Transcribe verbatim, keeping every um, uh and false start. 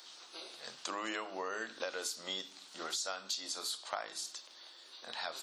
And through your word, let us meet your Son, Jesus Christ, and have